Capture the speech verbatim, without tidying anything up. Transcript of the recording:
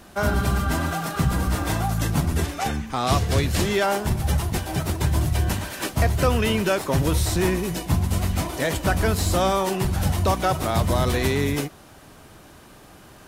A poesia é tão linda com você. Esta canção toca pra valer.